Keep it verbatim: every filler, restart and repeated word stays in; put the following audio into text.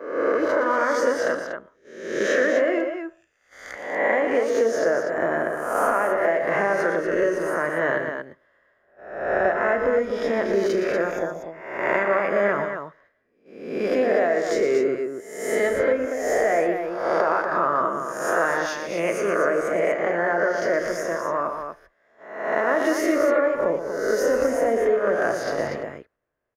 We turn on our system. We sure do. And it's just a, an odd effect, a hazard of the business I'm in. Uh, I believe you can't be too careful. And right now, you can go to simply safe dot com slash Nancy Grace and get another ten percent off. And I'm just super grateful for Simply Safe being with us today.